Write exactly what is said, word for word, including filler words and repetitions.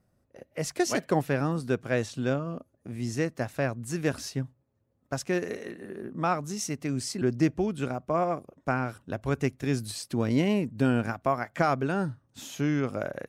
Est-ce que cette ouais. conférence de presse-là visait à faire diversion? Parce que euh, mardi, c'était aussi le dépôt du rapport par la protectrice du citoyen d'un rapport accablant sur euh,